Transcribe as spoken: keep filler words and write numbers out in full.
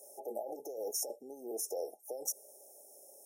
Happen any day except New Year's Day. Thanks.